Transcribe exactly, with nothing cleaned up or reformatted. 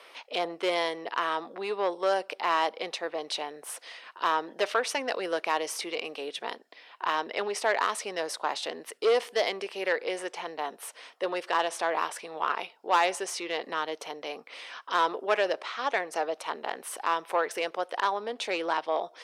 And then um, we will look at interventions. Um, the first thing that we look at is student engagement. Um, and we start asking those questions. If the indicator is attendance, then we've got to start asking why. Why is the student not attending? Um, what are the patterns of attendance? Um, for example, at the elementary level,